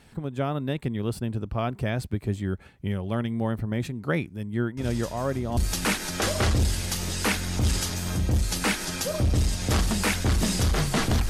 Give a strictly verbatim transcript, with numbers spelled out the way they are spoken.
with John and Nick, and you're listening to the podcast because you're, you know, learning more information, great. Then you're, you know, you're already on.